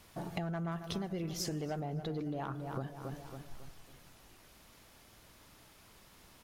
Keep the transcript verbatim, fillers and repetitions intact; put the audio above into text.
È una macchina per il sollevamento delle acque.